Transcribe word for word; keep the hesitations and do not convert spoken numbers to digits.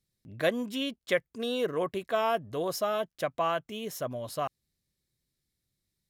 गञ्जि चट्नि रोटिका दोसा चपाति समोसा